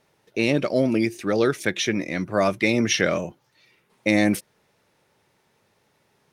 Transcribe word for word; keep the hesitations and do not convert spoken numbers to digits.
and only thriller fiction improv game show. And